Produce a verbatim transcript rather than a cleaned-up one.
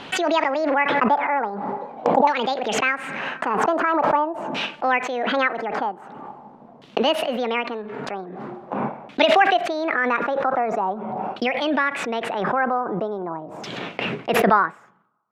So you'll be able to leave work a bit early to go on a date with your spouse, to spend time with friends, or to hang out with your kids. This is the American dream. But at four fifteen on that fateful Thursday, your inbox makes a horrible binging noise. It's the boss.